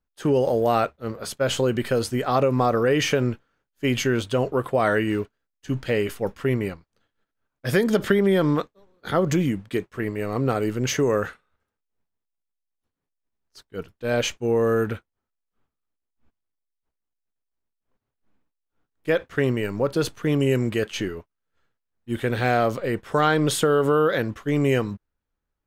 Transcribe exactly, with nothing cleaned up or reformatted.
tool a lot, um, especially because the auto moderation features don't require you to pay for premium. I think the premium, how do you get premium? I'm not even sure. Let's go to dashboard. Get premium. What does premium get you? You can have a Prime server and premium.